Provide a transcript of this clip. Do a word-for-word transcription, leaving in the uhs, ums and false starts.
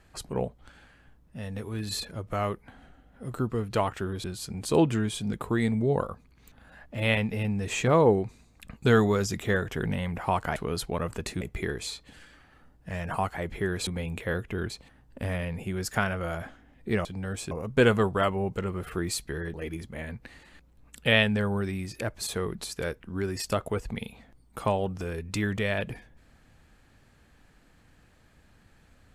hospital, and it was about a group of doctors and soldiers in the Korean War. And in the show, there was a character named Hawkeye, who was one of the two Pierce, and Hawkeye Pierce, the main characters, and he was kind of a, you know, a nurse, a bit of a rebel, a bit of a free spirit, ladies' man. And there were these episodes that really stuck with me, called the Dear Dad